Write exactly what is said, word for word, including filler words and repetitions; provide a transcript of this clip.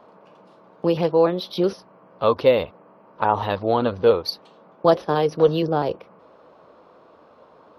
We have orange juice. Okay. I'll have one of those. What size would you like?